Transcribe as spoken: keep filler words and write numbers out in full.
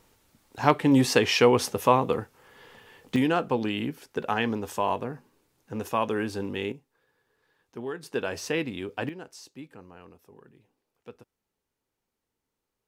How can you say, show us the Father? Do you not believe that I am in the Father, and the Father is in me? The words that I say to you, I do not speak on my own authority, but the